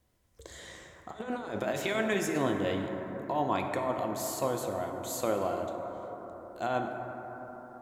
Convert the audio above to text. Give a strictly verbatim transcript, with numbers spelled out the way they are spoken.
I don't know, but if you're a New Zealander, oh my god, I'm so sorry, I'm so loud. Um,